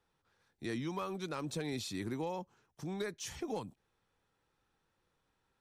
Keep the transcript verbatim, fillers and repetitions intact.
예, 유망주 남창희 씨, 그리고 국내 최고